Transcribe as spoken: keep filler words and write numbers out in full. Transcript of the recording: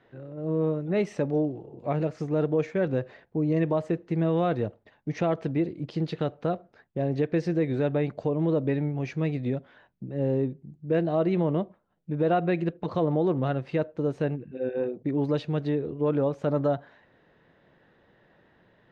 Ee, Neyse, bu ahlaksızları boş ver de bu yeni bahsettiğim ev var ya, üç artı bir, ikinci katta, yani cephesi de güzel, ben konumu da benim hoşuma gidiyor. Ee, Ben arayayım onu, bir beraber gidip bakalım, olur mu? Hani fiyatta da sen e, bir uzlaşmacı rolü ol, sana da